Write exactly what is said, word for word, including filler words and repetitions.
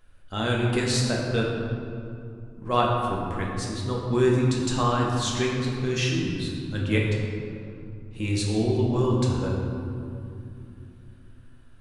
I only guess that the rightful prince is not worthy to tie the strings of her shoes, and yet he is all the world to her.